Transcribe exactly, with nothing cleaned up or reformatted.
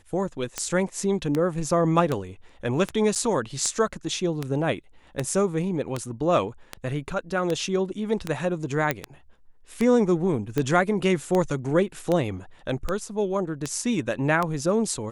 Forthwith strength seemed to nerve his arm mightily, and lifting his sword he struck at the shield of the knight, and so vehement was the blow that he cut down the shield even to the head of the dragon. Feeling the wound, the dragon gave forth a great flame, and Percival wondered to see that now his own sword